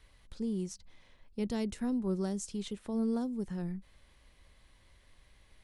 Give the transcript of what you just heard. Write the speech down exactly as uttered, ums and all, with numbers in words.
Pleased, yet I trembled lest he should fall in love with her.